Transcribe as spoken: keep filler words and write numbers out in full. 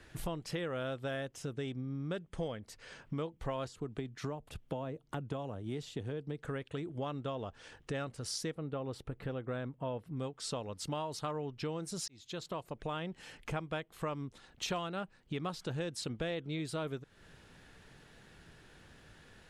Fonterra that the midpoint milk price would be dropped by a dollar. Yes, you heard me correctly, one dollar, down to seven dollars per kilogram of milk solids. Miles Hurrell joins us. He's just off a plane, come back from China. You must have heard some bad news over there.